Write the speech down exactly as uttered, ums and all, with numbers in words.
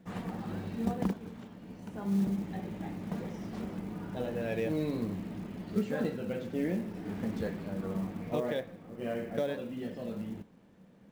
You want to keep some at the back. I like that idea. Mm. Which one is the vegetarian? You can check. I don't know. Okay. Right. Okay, I, I got saw it. The V, I saw the V.